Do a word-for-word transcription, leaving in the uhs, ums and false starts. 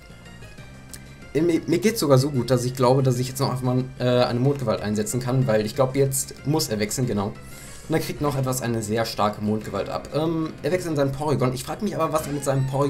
Mir, mir geht es sogar so gut, dass ich glaube, dass ich jetzt noch einfach mal äh, eine Mondgewalt einsetzen kann, weil ich glaube, jetzt muss er wechseln, genau. Und er kriegt noch etwas eine sehr starke Mondgewalt ab. Ähm, er wechselt in seinen Porygon. Ich frage mich aber, was er mit seinem Porygon